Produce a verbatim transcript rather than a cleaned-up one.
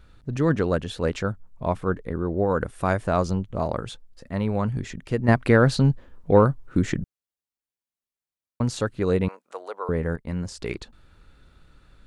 The Georgia legislature offered a reward of five thousand dollars to anyone who should kidnap Garrison or who should circulating the Liberator in the state.